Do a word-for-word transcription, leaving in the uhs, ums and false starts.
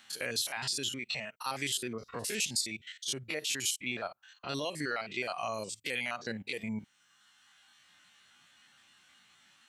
as fast as we can, obviously with proficiency, so get your speed up. I love your idea of getting out there and getting